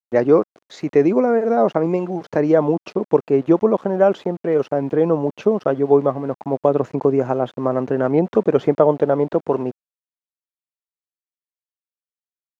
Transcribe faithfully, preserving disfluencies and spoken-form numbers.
Mira, yo, si te digo la verdad, o sea, a mí me gustaría mucho, porque yo por lo general siempre, o sea, entreno mucho, o sea, yo voy más o menos como cuatro o cinco días a la semana a entrenamiento, pero siempre hago entrenamiento por mi